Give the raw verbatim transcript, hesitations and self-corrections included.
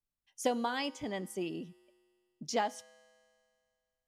So my tendency, just